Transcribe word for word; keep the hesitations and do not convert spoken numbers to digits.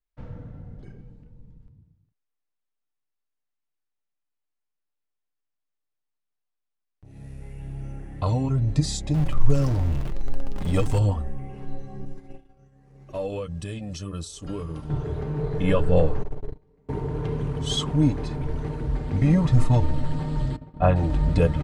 Our distant realm, Yavon. Our dangerous world, Yavon. Sweet, beautiful, and deadly.